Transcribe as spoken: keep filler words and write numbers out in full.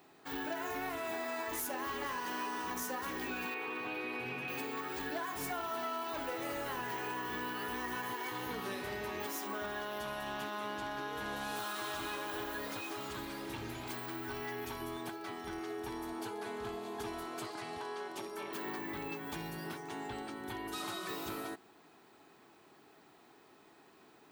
Besarás aquí la soledad es